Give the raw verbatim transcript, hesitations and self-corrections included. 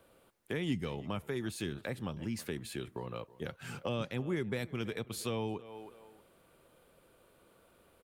There you go. My favorite series. Actually, my least favorite series growing up. Yeah. Uh, and we're back with another episode.